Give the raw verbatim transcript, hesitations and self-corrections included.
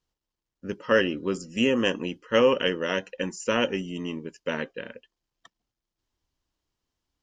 The party was vehemently pro-Iraq and sought a union with Baghdad.